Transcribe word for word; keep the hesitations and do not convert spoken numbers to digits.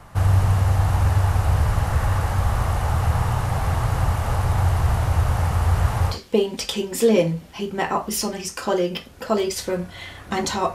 Been to King's Lynn. He'd met up with some of his colleague, colleagues from Antarctica